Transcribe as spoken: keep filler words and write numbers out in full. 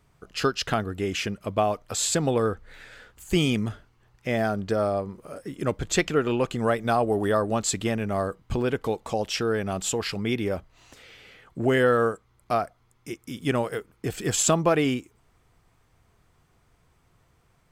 church congregation about a similar theme, and um, you know, particularly looking right now where we are once again in our political culture and on social media, where uh, you know, if if somebody